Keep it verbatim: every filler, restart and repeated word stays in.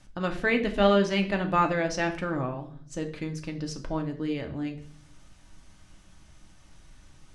"I'm afraid the fellows ain't gonna bother us after all," said Coonskin disappointedly at length.